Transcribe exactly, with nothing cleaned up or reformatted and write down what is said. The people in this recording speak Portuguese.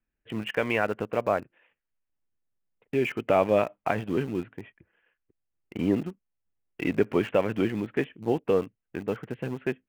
ritmo de caminhada até o trabalho. Eu escutava as duas músicas indo e depois escutava as duas músicas voltando. Então eu escutei essas músicas